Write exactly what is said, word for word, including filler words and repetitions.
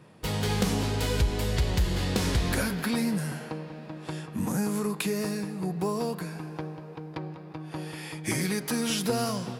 Как глина мы в руке у Бога, или ты ждал